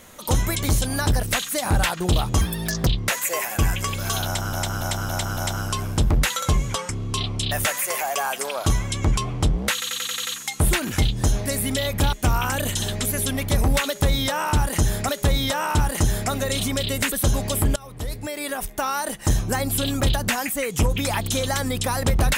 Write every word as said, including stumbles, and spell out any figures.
Competition ना कर, फट से हरा दूंगा, फट से हरा दूंगा, मैं फट से हरा दूंगा। सुन तेजी में गातार, उसे सुनने के हुआ मैं तैयार, हमें तैयार, अंग्रेजी में तेजी पे सबको सुनाओ, देख मेरी रफ्तार। लाइन सुन बेटा ध्यान से, जो भी अकेला निकाल बेटा